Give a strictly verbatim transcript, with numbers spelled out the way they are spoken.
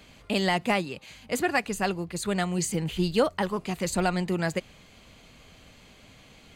en la calle. Es verdad que es algo que suena muy sencillo, algo que hace solamente unas de